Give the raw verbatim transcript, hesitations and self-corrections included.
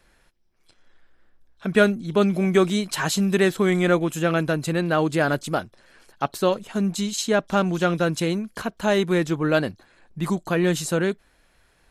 한편 이번 공격이 자신들의 소행이라고 주장한 단체는 나오지 않았지만 앞서 현지 시아파 무장단체인 카타이브 헤즈볼라는 미국 관련 시설을